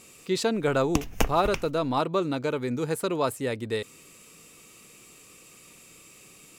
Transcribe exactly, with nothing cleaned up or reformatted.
ಕಿಶನ್ಗಢವು ಭಾರತದ ಮಾರ್ಬಲ್ ನಗರವೆಂದು ಹೆಸರುವಾಸಿಯಾಗಿದೆ.